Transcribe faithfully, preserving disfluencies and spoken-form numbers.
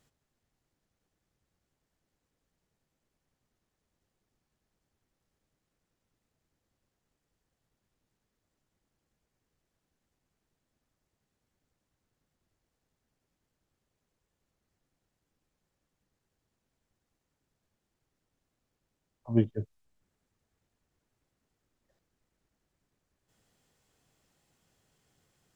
Tabii ki.